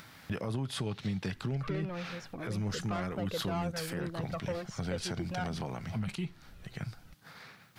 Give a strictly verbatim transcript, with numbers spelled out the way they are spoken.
Az úgy szólt, mint egy krumpli, ez most már úgy szól, mint fél krumpli. Azért szerintem ez valami. A Meki? Igen.